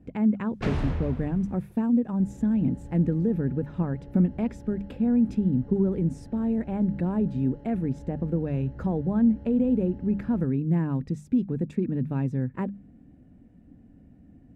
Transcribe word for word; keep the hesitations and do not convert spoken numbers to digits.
and outpatient programs are founded on science and delivered with heart from an expert, caring team who will inspire and guide you every step of the way. Call one eight eight eight recovery now to speak with a treatment advisor at